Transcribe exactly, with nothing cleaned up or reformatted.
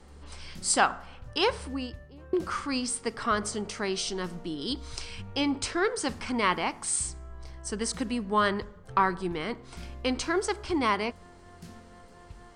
So if we increase the concentration of B, in terms of kinetics, so this could be one argument, in terms of kinetics,